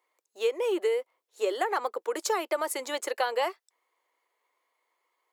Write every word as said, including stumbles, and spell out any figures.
என்ன இது? எல்லாம் நமக்கு பிடிச்ச ஐட்டமா செஞ்சு வச்சிருக்காங்க.